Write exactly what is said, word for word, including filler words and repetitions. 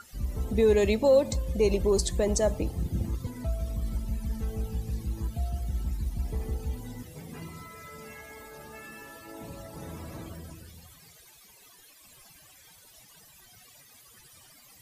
Bureau report, daily post Punjabi.